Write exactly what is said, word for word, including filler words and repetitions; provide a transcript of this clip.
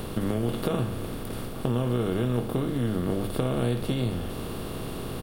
imota. Han har vært noe umota ei tid.